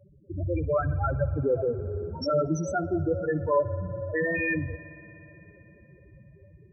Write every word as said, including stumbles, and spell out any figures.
We're going to go and add that together. So this is something different po. And